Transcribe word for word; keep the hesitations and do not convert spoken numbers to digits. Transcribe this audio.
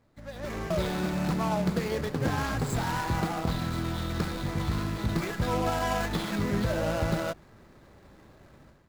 Come on, baby, drive south with the one you love.